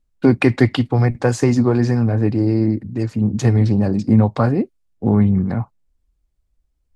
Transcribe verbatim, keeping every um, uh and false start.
tú- que tu equipo meta seis goles en una serie de fin- semifinales y no pase. Uy, no.